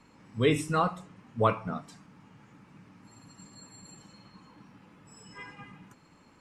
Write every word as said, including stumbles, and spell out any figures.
Waste not, want not.